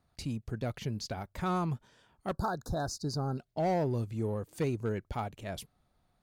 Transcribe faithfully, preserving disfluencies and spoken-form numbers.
t productions dot com. Our podcast is on all of your favorite podcast